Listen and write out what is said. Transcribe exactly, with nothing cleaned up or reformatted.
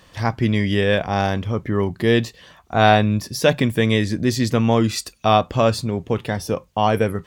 Happy New Year, and hope you're all good. And second thing is, this is the most uh, personal podcast that I've ever